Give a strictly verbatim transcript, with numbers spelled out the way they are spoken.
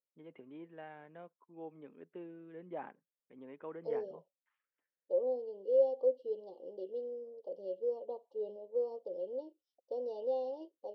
Nhân danh thiếu nhi là nó gồm những cái từ đơn giản, với những cái câu đơn giản, đúng Ừ. không? Đúng rồi, những cái câu chuyện ngắn để mình có thể vừa đọc truyện và vừa học tiếng Anh ấy, cho nhẹ nhàng ấy. Tại